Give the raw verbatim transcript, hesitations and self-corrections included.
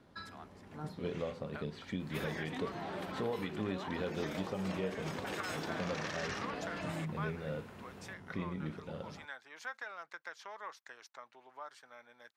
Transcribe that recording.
weight loss, uh, you can feel dehydrated. So what we do is we have to give some gas and open up the eyes and then uh, clean it with uh, jos ajatellaan tätä sorosta, josta on tullut varsinainen